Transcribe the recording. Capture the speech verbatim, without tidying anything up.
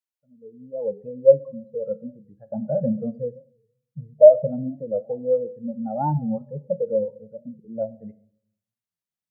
esa melodía o aquella y con eso de repente empieza a cantar. Entonces necesitaba solamente el apoyo de tener una banda, una orquesta, pero de repente la inteligencia.